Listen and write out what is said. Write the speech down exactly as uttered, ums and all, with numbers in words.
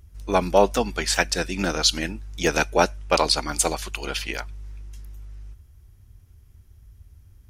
L'envolta un paisatge digne d'esment i adequat per als amants de la fotografia.